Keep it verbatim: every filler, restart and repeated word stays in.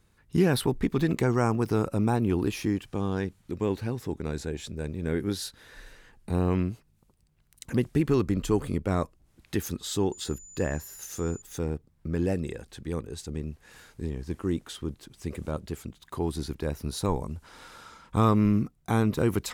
Yes, well, people didn't go around with a, a manual issued by the World Health Organization then. You know, it was, um, I mean, people have been talking about different sorts of death for, for millennia, to be honest. I mean, you know, the Greeks would think about different causes of death and so on. Um, and over